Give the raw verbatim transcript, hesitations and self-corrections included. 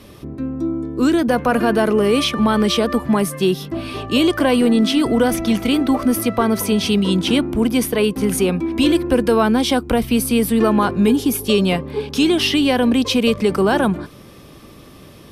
Ырыда паргадарлы эш маныча тухмаздей. Элік районинчи ураз килтрен тухны Степанов сенчемьенче пурде строительзем. Пилік пердована жак профессия зуйлама мен хистене. Келеші ярымри черетлі гыларым